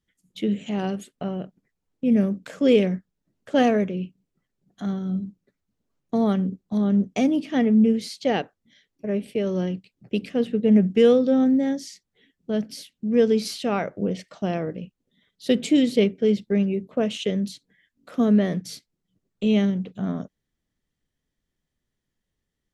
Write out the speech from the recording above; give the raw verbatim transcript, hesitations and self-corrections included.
to have, uh, you know, clear clarity um, on, on any kind of new step. But I feel like because we're going to build on this, let's really start with clarity. So Tuesday, please bring your questions, comments, and uh,